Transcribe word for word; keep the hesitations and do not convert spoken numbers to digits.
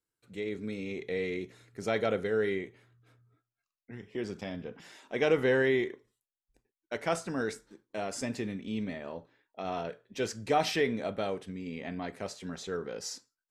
gave me a, because I got a very, here's a tangent. I got a very, a customer uh, sent in an email uh, just gushing about me and my customer service.